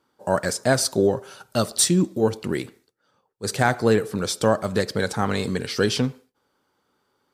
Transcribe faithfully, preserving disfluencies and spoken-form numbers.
R S S score of two or three was calculated from the start of the expanded autonomy administration.